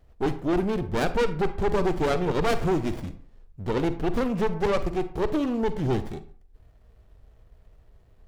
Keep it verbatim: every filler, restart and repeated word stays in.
ওই কর্মীর ব্যাপক দক্ষতা দেখে আমি অবাক হয়ে গেছি। দলে প্রথম যোগ দেওয়া থেকে কত উন্নতি হয়েছে।